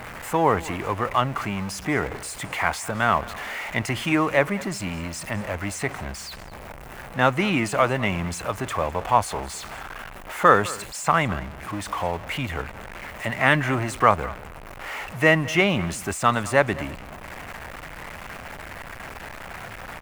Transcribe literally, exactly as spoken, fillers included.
authority over unclean spirits to cast them out, and to heal every disease and every sickness. Now these are the names of the twelve apostles. First, Simon, who is called Peter, and Andrew his brother. Then James, the son of Zebedee,